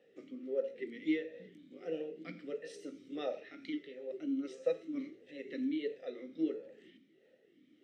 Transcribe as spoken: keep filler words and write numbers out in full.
المواد الكيميائية، وأنه أكبر استثمار حقيقي هو أن نستثمر في تنمية العقول